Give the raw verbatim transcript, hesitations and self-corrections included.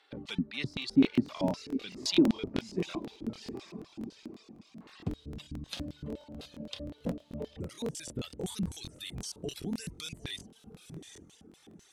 Dit B C C S A punt co punt za. Grootste stad oggendgodsdienst op honderd punt ses.